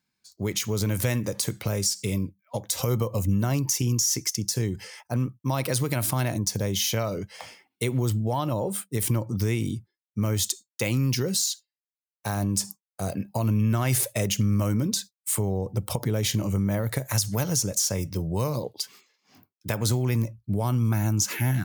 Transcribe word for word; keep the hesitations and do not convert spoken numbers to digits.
which was an event that took place in October of nineteen sixty-two. And Mike, as we're going to find out in today's show, it was one of, if not the most dangerous and uh, on a knife edge moment for the population of America, as well as, let's say, the world. That was all in one man's hands.